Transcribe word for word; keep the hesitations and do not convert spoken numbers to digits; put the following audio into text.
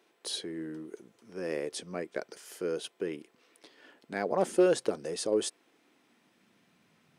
to there to make that the first beat. Now when I first done this, I was